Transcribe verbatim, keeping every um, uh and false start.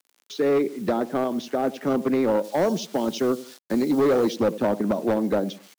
say dot com Scotch Company, our arms sponsor, and we always love talking about long guns.